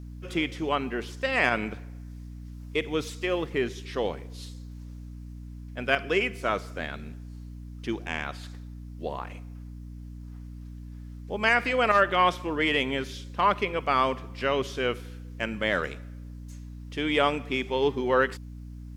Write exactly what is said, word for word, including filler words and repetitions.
to understand, it was still his choice. And that leads us then to ask why. Well, Matthew in our gospel reading is talking about Joseph and Mary, two young people who are